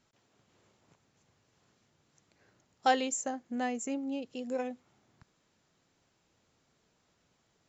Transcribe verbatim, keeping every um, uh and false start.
алиса найди мне игры